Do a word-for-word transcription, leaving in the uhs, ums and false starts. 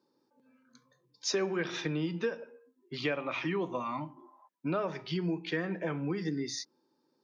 Ttawiɣ-ten-id gar leḥyuḍ-a neɣ deg yimukan am wid n issin.